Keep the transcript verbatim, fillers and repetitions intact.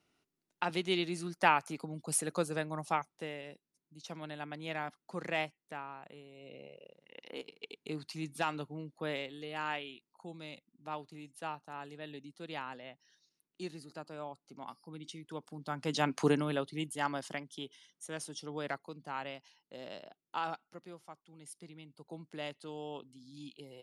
a vedere i risultati, comunque se le cose vengono fatte, diciamo, nella maniera corretta e, e, e utilizzando comunque l'A I come va utilizzata a livello editoriale, il risultato è ottimo. Come dicevi tu, appunto, anche Gian, pure noi la utilizziamo, e Frankie, se adesso ce lo vuoi raccontare, eh, ha proprio fatto un esperimento completo di eh,